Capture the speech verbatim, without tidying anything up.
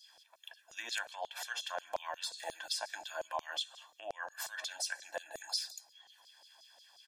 These are called first-time bars and second-time bars, or first and second endings.